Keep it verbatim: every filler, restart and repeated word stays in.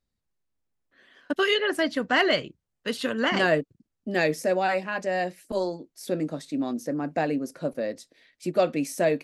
I thought you were going to say it's your belly. It's your leg. No, no. So I had a full swimming costume on, so my belly was covered. So you've got to be so